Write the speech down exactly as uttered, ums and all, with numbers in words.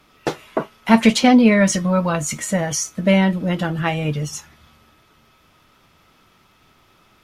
After ten years of worldwide success, the band went on hiatus.